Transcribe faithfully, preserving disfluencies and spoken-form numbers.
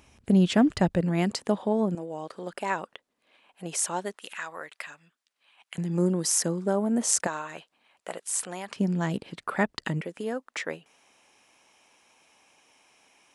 Then he jumped up and ran to the hole in the wall to look out, and he saw that the hour had come, and the moon was so low in the sky that its slanting light had crept under the oak tree.